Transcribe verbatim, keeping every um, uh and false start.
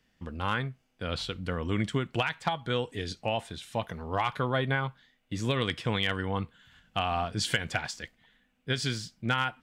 Number nine, uh, so they're alluding to it. Blacktop Bill is off his fucking rocker right now. He's literally killing everyone. Uh, this is fantastic. This is not